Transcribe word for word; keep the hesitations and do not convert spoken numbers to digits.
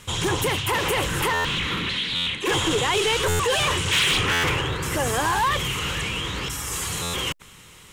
プライベートスクエア。